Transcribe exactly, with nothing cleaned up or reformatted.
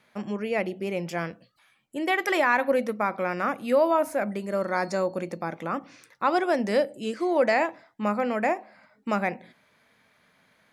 முறியடிப்பீர் என்றான். இந்த இடத்துல யாரை குறித்து பார்க்கலான்னா யோவாஸ் அப்படிங்கிற ஒரு ராஜாவை குறித்து பார்க்கலாம். அவர் வந்து யெகூவோட மகனோட மகன்.